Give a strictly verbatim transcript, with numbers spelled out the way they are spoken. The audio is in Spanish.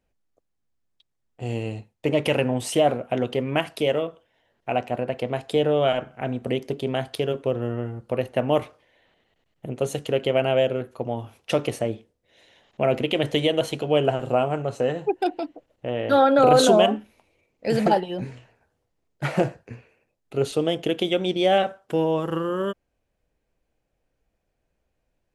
eh, tenga que renunciar a lo que más quiero, a la carrera que más quiero, a, a mi proyecto que más quiero por, por este amor. Entonces creo que van a haber como choques ahí. Bueno, creo que me estoy yendo así como en las ramas, no sé. Eh, No, no, no, resumen, es válido. resumen, creo que yo me iría por